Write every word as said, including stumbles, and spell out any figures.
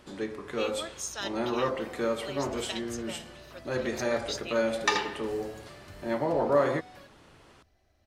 some deeper cuts. On the interrupted cuts, we're going to just use maybe half the capacity of the tool. And while we're right here,